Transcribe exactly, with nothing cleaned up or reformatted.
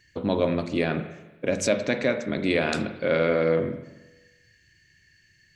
magamnak ilyen recepteket, meg ilyen ö,